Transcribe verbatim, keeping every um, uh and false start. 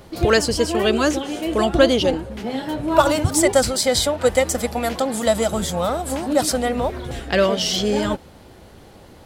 Pour l'association rémoise, pour l'emploi des jeunes. Parlez-nous de cette association, peut-être, ça fait combien de temps que vous l'avez rejoint, vous, personnellement ? Alors, j'ai un